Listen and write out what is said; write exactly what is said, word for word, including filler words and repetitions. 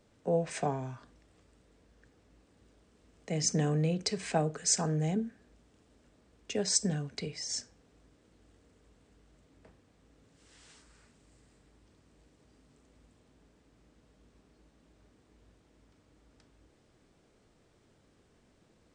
or far. There's no need to focus on them, just notice.